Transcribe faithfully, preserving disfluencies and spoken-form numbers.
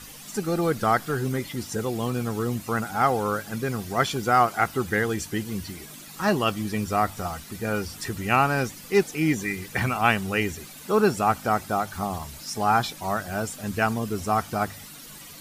It's to go to a doctor who makes you sit alone in a room for an hour and then rushes out after barely speaking to you. I love using ZocDoc because, to be honest, it's easy and I am lazy. Go to ZocDoc dot com slash R S and download the ZocDoc